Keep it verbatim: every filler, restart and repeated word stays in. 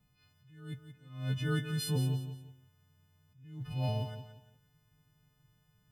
Jerry Soul, New Paul.